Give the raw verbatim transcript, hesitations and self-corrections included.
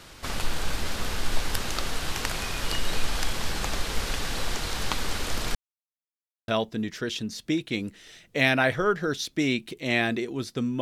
Health and nutrition speaking, and I heard her speak, and it was the most